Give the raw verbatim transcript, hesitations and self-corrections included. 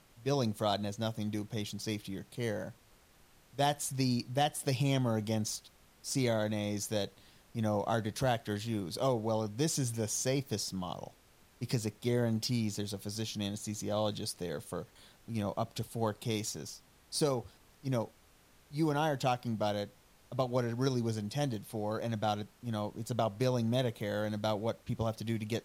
billing fraud and has nothing to do with patient safety or care. That's the that's the hammer against C R N As that, you know, our detractors use. Oh, well, this is the safest model because it guarantees there's a physician anesthesiologist there for, you know, up to four cases. So, you know, you and I are talking about it, about what it really was intended for, and about it, you know, it's about billing Medicare and about what people have to do to get